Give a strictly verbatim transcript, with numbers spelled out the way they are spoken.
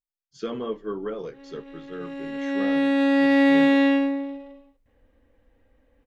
Some of her relics are preserved in a shrine in Hanover.